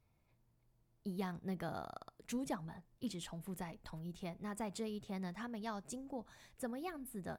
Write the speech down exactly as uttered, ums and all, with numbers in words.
一样，那个主角们一直重复在同一天。那在这一天呢，他们要经过怎么样子的